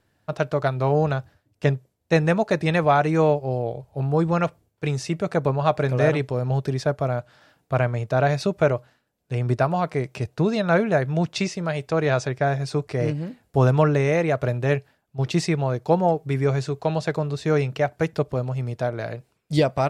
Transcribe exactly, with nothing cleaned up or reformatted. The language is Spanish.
a estar tocando una que entendemos que tiene varios o, o muy buenos principios que podemos aprender claro. y podemos utilizar para, para imitar a Jesús, pero les invitamos a que, que estudien la Biblia. Hay muchísimas historias acerca de Jesús que uh-huh. podemos leer y aprender muchísimo de cómo vivió Jesús, cómo se condució y en qué aspectos podemos imitarle a él. Y aparte